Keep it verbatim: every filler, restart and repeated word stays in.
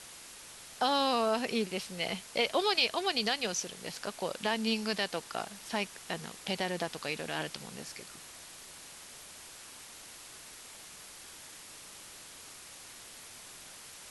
ああ、いいですね。え、主に、主に何をするんですか？こう、ランニングだとか、サイク、あの、ペダルだとかいろいろあると思うんですけど。